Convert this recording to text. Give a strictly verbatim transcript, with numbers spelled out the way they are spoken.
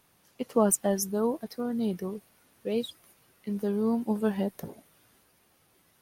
It was as though a tornado raged in the room overhead.